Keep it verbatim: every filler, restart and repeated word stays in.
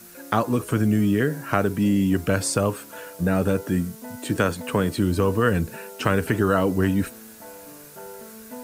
outlook for the new year, how to be your best self now that the two thousand twenty-two is over, and trying to figure out where you